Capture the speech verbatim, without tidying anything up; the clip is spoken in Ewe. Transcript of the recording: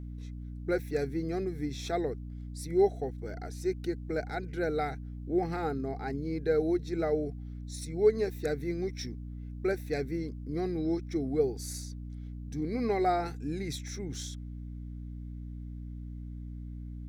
kple fiavi nyɔnuvi Charlotte siwo xɔ ƒe asieke kple adre la wo hã nɔ anyi ɖe wo dzilawo siwo nye fiavi ŋutsu kple fiavi nyɔnuwo tso Wales. Dununɔla Liz Truss